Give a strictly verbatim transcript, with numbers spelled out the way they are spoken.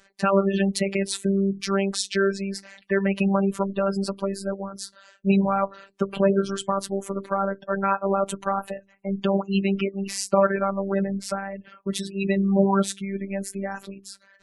Television, tickets, food, drinks, jerseys. They're making money from dozens of places at once. Meanwhile, the players responsible for the product are not allowed to profit. And don't even get me started on the women's side, which is even more skewed against the athletes.